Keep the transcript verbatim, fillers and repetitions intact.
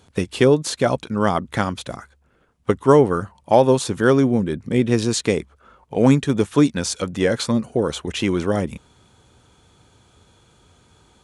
They killed, scalped, and robbed Comstock. But Grover, although severely wounded, made his escape, owing to the fleetness of the excellent horse which he was riding.